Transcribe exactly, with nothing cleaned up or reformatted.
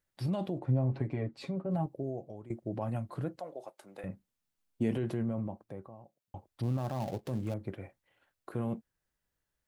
누나도 그냥 되게 친근하고 어리고 마냥 그랬던 것 같은데, 예를 들면 막 내가 막 누나랑 어떤 이야기를 해. 그런,